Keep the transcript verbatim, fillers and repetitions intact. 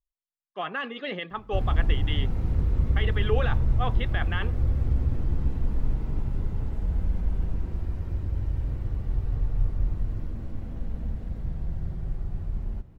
ก่อนหน้านี้ก็จะเห็นทำตัวปกติดีใครจะไปรู้ล่ะว่าคิดแบบนั้น